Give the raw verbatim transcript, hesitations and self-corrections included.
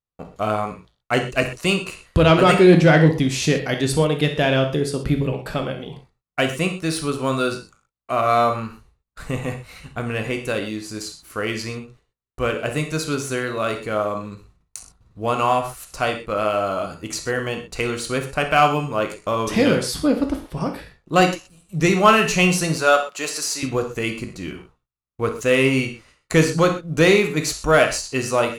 Um, I I think. But I'm I not going to drag him through shit. I just want to get that out there so people don't come at me. I think this was one of those. Um, I'm gonna hate that I use this phrasing, but I think this was their like um, one-off type uh, experiment Taylor Swift type album. Like oh Taylor you know, Swift, what the fuck? Like they wanted to change things up just to see what they could do, what they because what they've expressed is like